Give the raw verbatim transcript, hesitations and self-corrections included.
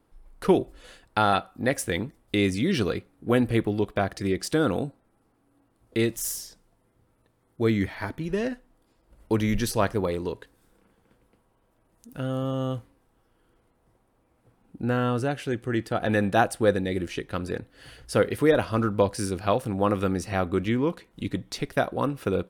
Cool. Uh, next thing is usually when people look back to the external, it's, were you happy there? Or do you just like the way you look? Uh, no, it was actually pretty tight. And then that's where the negative shit comes in. So if we had one hundred boxes of health and one of them is how good you look, you could tick that one for the